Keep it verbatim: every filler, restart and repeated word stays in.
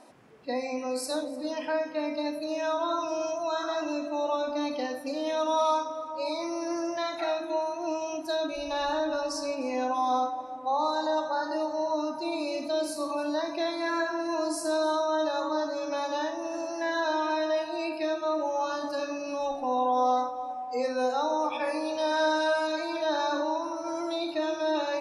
كي نسبحك كثيرا ونذكرك كثيرا إنك كنت بنا بصيرا قال قد أوتيت سؤلك يا موسى ولقد مننا عليك مرة أخرى إذ أوحينا